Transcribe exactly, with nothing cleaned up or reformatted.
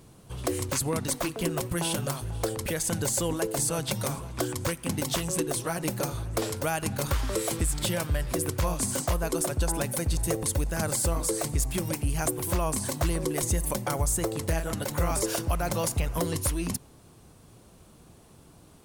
This world is quick and operational, piercing the soul like it's surgical, breaking the chains, it is radical, radical. He's the chairman, he's the boss. Other gods are just like vegetables without a sauce. His purity has no flaws, blameless, yet for our sake he died on the cross. Other gods can only tweet.